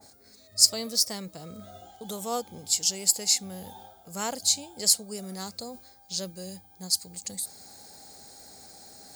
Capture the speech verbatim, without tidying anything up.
swoim występem udowodnić, że jesteśmy warci, zasługujemy na to, żeby nas publiczność